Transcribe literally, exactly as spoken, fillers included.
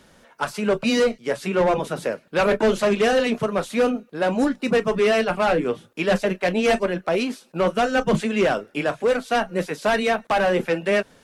Así lo pide y así lo vamos a hacer. La responsabilidad de la información, la múltiple propiedad de las radios y la cercanía con el país nos dan la posibilidad y la fuerza necesaria para defender